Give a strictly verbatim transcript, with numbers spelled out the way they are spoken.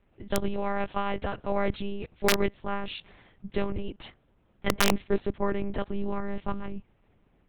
wrfi.org forward slash donate. And thanks for supporting W R F I.